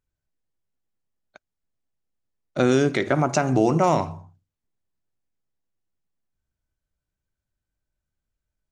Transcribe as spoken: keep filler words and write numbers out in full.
Ừ, kể cả mặt trăng bốn đó.